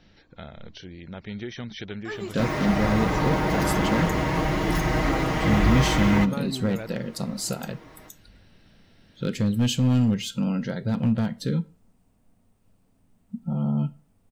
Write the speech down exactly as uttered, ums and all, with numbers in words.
E, czyli na pięćdziesiąt, siedemdziesiąt... Duck and drive it forward, that's the trick. Transmission is right there, it's on the side. So the transmission one, we're just going to want to drag that one back too. Uh,